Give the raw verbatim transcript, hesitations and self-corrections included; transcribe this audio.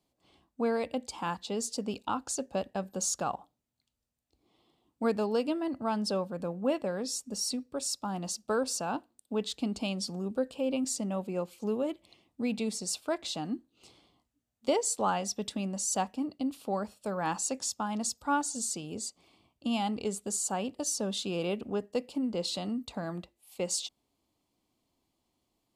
where it attaches to the occiput of the skull. Where the ligament runs over the withers, the supraspinous bursa, which contains lubricating synovial fluid, reduces friction. This lies between the second and fourth thoracic spinous processes and is the site associated with the condition termed fistula.